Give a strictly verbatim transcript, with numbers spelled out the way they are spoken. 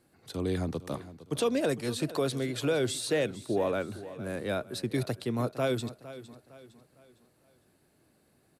Se oli ihan tota... Mutta se on mielenkiintoista, sit kun esimerkiksi löysi sen puolen, ne, ja sit yhtäkkiä mä täysin...